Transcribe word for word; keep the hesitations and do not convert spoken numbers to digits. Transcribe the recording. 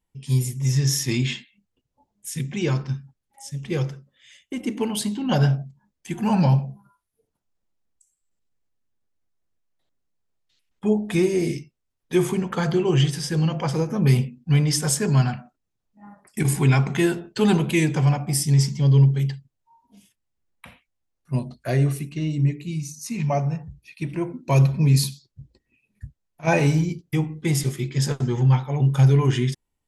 quinze, dezesseis, sempre alta, sempre alta. E tipo, eu não sinto nada, fico normal. Porque eu fui no cardiologista semana passada também, no início da semana. Eu fui lá porque, tu lembra que eu tava na piscina e senti uma dor no peito? Pronto. Aí eu fiquei meio que cismado, né? Fiquei preocupado com isso. Aí eu pensei, eu fiquei, quer saber, eu vou marcar logo um cardiologista.